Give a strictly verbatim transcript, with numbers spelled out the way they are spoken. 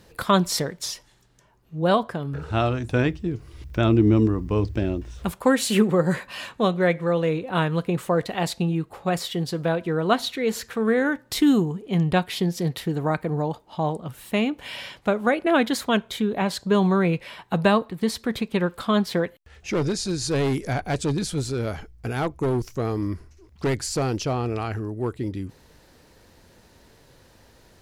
concerts. Welcome. Howdy, thank you. Founding member of both bands. Of course you were. Well, Gregg Rolie, I'm looking forward to asking you questions about your illustrious career, two inductions into the Rock and Roll Hall of Fame. But right now, I just want to ask Bill Murray about this particular concert. Sure. This is a, uh, actually, this was a, an outgrowth from Gregg's son, Sean, and I, who were working to